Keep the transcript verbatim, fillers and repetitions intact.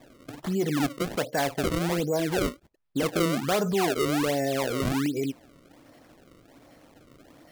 كتير من القصه بتاعت سليمان ماجد وانا زي، لكن برضو